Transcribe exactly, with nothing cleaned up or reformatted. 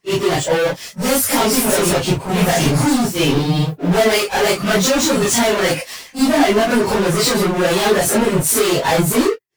or this comes from a jacuzzi. When I, like, majority of the time, like, even I remember the conversations when we were younger, someone would say, Isaac,